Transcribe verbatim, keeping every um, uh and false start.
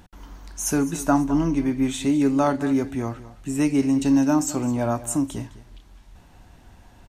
Sırbistan bunun gibi bir şeyi yıllardır yapıyor. Bize gelince neden sorun yaratsın ki?